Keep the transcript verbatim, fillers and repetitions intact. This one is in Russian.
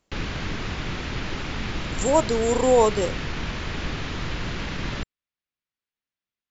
воды уроды